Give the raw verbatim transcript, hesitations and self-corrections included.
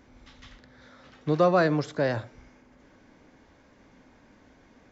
Ну давай, мужская.